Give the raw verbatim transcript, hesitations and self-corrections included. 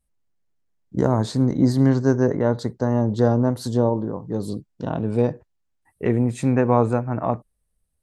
Ya şimdi İzmir'de de gerçekten yani cehennem sıcağı oluyor yazın. Yani ve evin içinde bazen hani